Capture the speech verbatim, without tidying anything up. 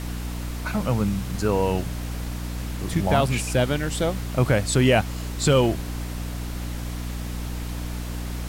I don't know when Zillow two thousand seven launched. Or so. Okay, so yeah. So